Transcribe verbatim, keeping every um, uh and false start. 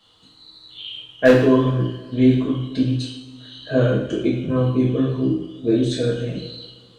I told me we could teach her to ignore people who waste her name.